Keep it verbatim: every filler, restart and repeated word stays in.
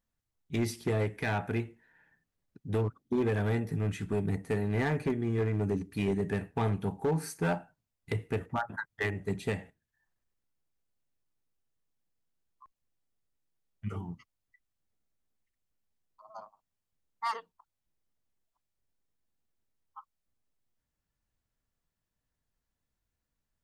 Ischia e Capri, dove qui veramente non ci puoi mettere neanche il migliorino del piede per quanto costa e per quanta gente c'è. No.